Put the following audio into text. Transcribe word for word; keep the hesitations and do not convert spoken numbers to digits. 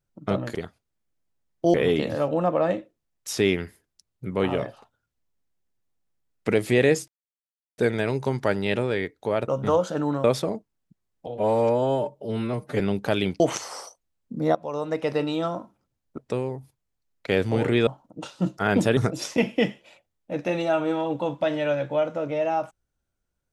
Ok. También. Uh, ¿tienes Ok. alguna por ahí? Sí, voy A yo. ver. ¿Prefieres tener un compañero de Los cuarto dos en uno. Uf. o uno que nunca limpia? Uf. Mira por dónde que he tenido. Que es muy Uy, ruido. no. Ah, ¿en serio? Sí. He tenido mismo un compañero de cuarto que era